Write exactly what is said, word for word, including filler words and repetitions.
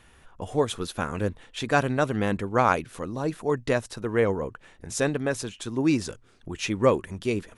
A horse was found, and she got another man to ride for life or death to the railroad and send a message to Louisa, which she wrote and gave him.